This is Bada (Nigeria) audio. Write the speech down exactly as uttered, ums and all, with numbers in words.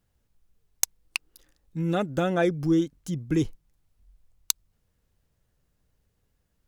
Nnadang ai buei ti ble.